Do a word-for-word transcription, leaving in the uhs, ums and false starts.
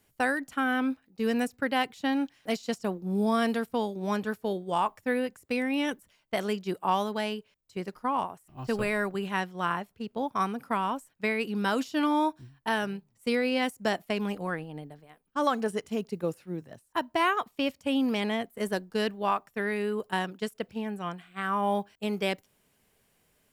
third time doing this production. It's just a wonderful, wonderful walkthrough experience that leads you all the way to the cross, awesome. To where we have live people on the cross. Very emotional, um, serious, but family-oriented event. How long does it take to go through this? About fifteen minutes is a good walkthrough. Um, just depends on how in-depth